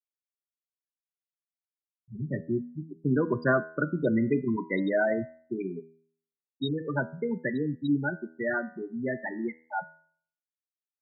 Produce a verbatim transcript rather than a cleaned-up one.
Mira, aquí qué loco, o sea, prácticamente como que allá este, tiene, o sea, ¿a ti te gustaría un clima que sea de día caliente?